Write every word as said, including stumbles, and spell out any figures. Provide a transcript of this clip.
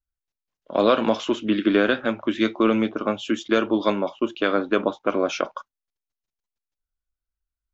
Алар махсус билгеләре һәм күзгә күренми торган сүсләр булган махсус кәгазьдә бастырылачак.